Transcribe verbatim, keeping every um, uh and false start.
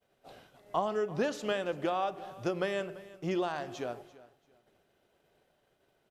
Honor this man of God, the man Elijah.